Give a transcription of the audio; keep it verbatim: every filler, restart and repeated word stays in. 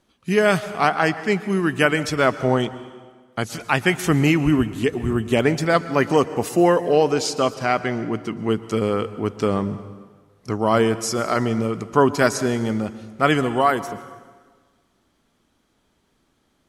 Yeah, I, I think we were getting to that point. I, th- I think for me, we were get- we were getting to that. Like, look, before all this stuff happening with the with the with the, um, the riots, uh, I mean the the protesting and the not even the riots, the